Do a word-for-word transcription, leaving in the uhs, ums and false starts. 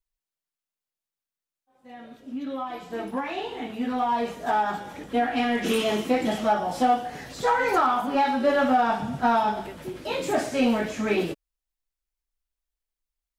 Them utilize the brain and utilize uh, their energy and fitness level. So starting off, we have a bit of a uh, interesting retreat.